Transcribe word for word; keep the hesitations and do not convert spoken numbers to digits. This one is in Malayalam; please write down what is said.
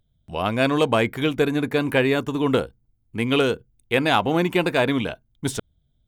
വാങ്ങാനുള്ള ബൈക്കുകൾ തിരഞ്ഞെടുക്കാൻ കഴിയാത്തതുകൊണ്ട് നിങ്ങള് എന്നെ അപമാനിക്കേണ്ട കാര്യമില്ല, മിസ്റ്റർ.